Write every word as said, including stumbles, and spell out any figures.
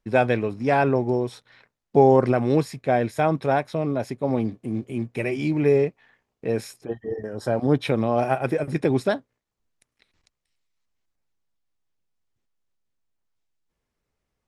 de los diálogos, por la música, el soundtrack son así como in- in- increíble, este, o sea, mucho, ¿no? ¿A, a ti a ti te gusta?